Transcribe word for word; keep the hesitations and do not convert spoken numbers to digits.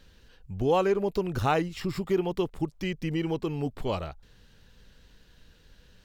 বোয়ালের মতন ঘাই, শুশুকের মতো ফুর্তি, তিমির মতন মুখফোয়ারা।